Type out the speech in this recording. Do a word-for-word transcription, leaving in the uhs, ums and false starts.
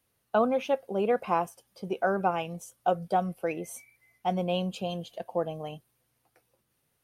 Ownership later passed to the Irvines of Dumfries, and the name changed accordingly.